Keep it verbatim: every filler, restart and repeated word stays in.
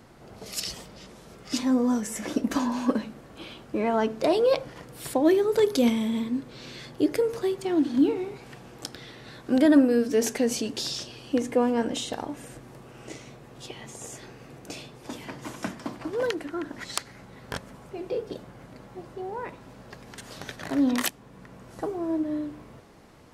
Hello, sweet boy. You're like, dang it, foiled again. You can play down here. I'm gonna move this because he he's going on the shelf. Yes. Yes. Oh my gosh. You're digging. Yes, you are. Come here. Come on. Uh.